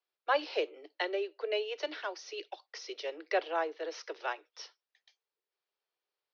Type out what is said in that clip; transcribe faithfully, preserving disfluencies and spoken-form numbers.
Mae hyn yn ei gwneud yn haws i ocsigen gyrraedd yr ysgyfaint.